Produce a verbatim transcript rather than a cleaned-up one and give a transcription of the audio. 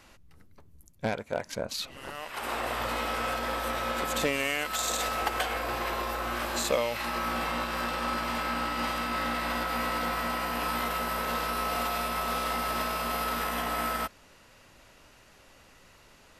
attic access. fifteen amps. So